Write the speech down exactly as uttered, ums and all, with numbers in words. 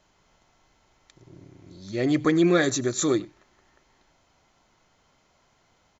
Я не понимаю тебя, Цой.